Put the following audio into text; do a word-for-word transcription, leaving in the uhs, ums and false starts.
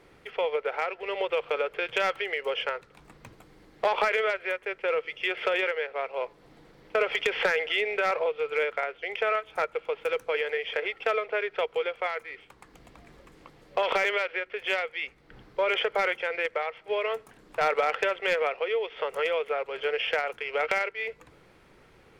فاقد هر گونه مداخلات جوی می باشند. آخرین وضعیت ترافیکی سایر محورها: ترافیک سنگین در آزادراه قزوین کرج، حد فاصله پایانه شهید کلانتری تا پل فردیس. آخرین وضعیت جوی: بارش پراکنده برف و باران در برخی از محورهای استانهای آذربایجان شرقی و غربی